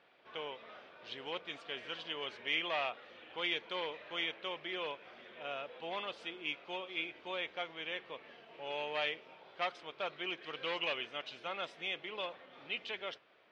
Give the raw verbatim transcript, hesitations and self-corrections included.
To životinska izdržljivost bila, koji je to, koji je to bio uh, ponos i ko, i ko je, kako bi rekao, ovaj, kako smo tad bili tvrdoglavi. Znači, za nas nije bilo ničega što